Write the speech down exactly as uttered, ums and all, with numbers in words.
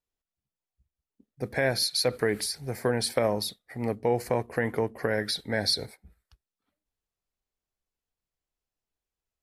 The pass separates the Furness Fells from the Bowfell-Crinkle Crags massif.